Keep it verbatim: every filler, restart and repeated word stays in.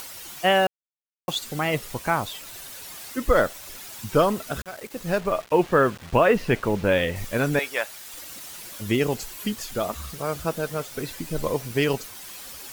En was het voor mij even voor kaas. Super. Dan ga ik het hebben over Bicycle Day. En dan denk je, Wereldfietsdag? Waarom gaat het nou specifiek hebben over Wereld